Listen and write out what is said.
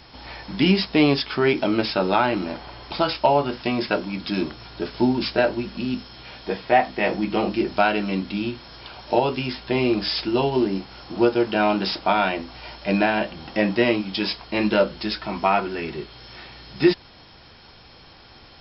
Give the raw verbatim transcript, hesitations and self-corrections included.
These things create a misalignment, plus all the things that we do, the foods that we eat, the fact that we don't get vitamin D. All these things slowly wither down the spine, and that, and then you just end up discombobulated. This